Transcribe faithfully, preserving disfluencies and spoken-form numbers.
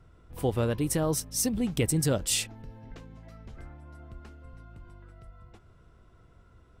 For further details, simply get in touch.